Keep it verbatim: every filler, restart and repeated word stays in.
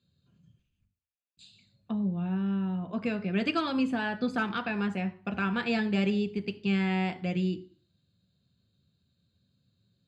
Oh wow, oke oke. Berarti kalau misal to sum up ya Mas ya, pertama yang dari titiknya dari